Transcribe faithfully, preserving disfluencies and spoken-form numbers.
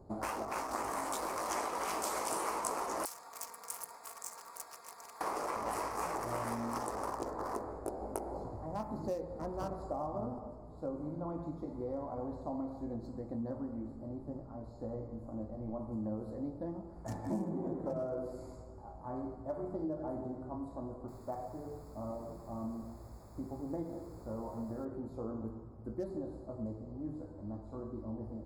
I have to say, I'm not a scholar, so even though I teach at Yale, I always tell my students that they can never use anything I say in front of anyone who knows anything, because I, everything that I do comes from the perspective of um, people who make it. So I'm very concerned with the business of making music, and that's sort of the only thing